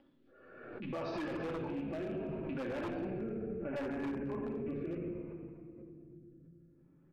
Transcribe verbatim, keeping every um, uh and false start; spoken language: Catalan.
Va ser el seu company de Gary Cooper a Gary Cooper, no sé.